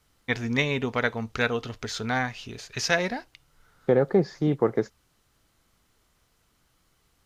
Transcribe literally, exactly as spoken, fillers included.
tener dinero para comprar otros personajes. ¿Esa era? Creo que sí, porque es